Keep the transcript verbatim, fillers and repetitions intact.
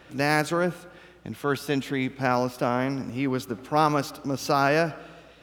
Nazareth in first century Palestine. He was the promised Messiah.